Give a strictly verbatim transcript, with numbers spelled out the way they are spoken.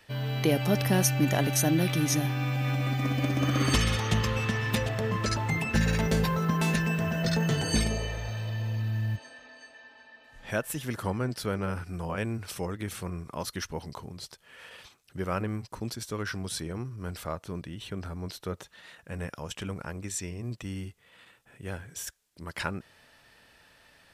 Der Podcast mit Alexander Gieser. Herzlich willkommen zu einer neuen Folge von Ausgesprochen Kunst. Wir waren im Kunsthistorischen Museum, mein Vater und ich, und haben uns dort eine Ausstellung angesehen, die, ja, es, man kann